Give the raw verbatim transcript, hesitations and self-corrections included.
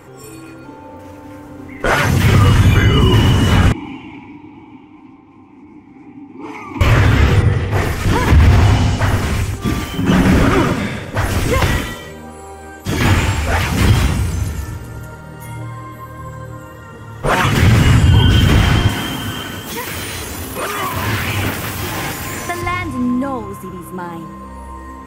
The land knows it is mine.